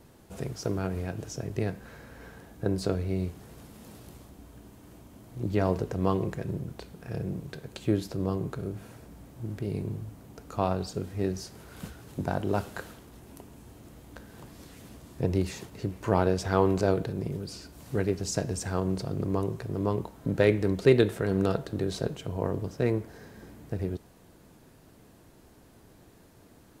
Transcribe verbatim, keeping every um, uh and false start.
I think somehow he had this idea. And so he yelled at the monk and, and accused the monk of being the cause of his bad luck. And he, he brought his hounds out and he was ready to set his hounds on the monk. And the monk begged and pleaded for him not to do such a horrible thing, that he was